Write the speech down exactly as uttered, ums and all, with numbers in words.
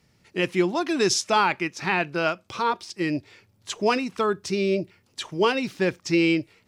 And if you look at this stock, it's had uh, pops in twenty thirteen, twenty fifteen,